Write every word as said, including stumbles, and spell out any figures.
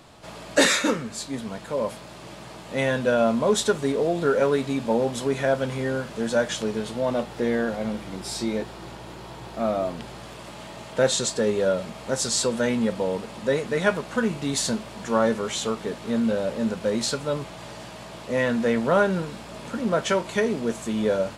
excuse my cough. And uh, most of the older L E D bulbs we have in here, there's actually, there's one up there, I don't know if you can see it. Um, that's just a, uh, that's a Sylvania bulb. They, they have a pretty decent driver circuit in the, in the base of them. And they run pretty much okay with the, uh,